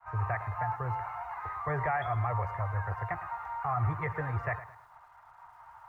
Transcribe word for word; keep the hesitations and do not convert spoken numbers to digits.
his attack and defense for his, for his guy. Um, my voice cut out there for a second. Um, he instantly sec